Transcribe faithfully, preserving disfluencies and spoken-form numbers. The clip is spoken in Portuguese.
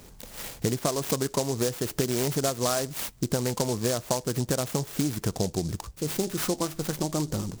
Ele falou sobre como vê essa experiência das lives e também como vê a falta de interação física com o público. Você sente o show quando as pessoas estão cantando.